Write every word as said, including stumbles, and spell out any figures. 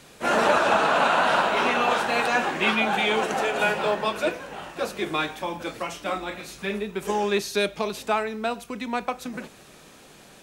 Evening, Lord Snader. Evening to you, Tin Landlord Bobson. Just give my togs a brush down like a splendid before all this uh, polystyrene melts, would you, my buxom...